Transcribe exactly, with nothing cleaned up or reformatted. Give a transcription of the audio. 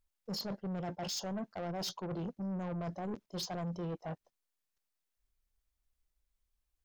És la primera persona que va descobrir un nou metall des de l'antiguitat.